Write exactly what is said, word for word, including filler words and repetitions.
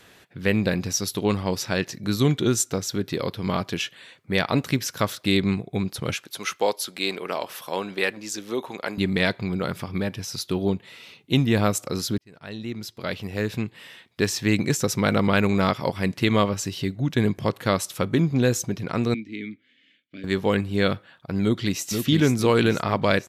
Wenn dein Testosteronhaushalt gesund ist, das wird dir automatisch mehr Antriebskraft geben, um zum Beispiel zum Sport zu gehen, oder auch Frauen werden diese Wirkung an dir merken, wenn du einfach mehr Testosteron in dir hast. Also es wird dir in allen Lebensbereichen helfen. Deswegen ist das meiner Meinung nach auch ein Thema, was sich hier gut in dem Podcast verbinden lässt mit den anderen Themen, weil wir wollen hier an möglichst, möglichst vielen Säulen arbeiten.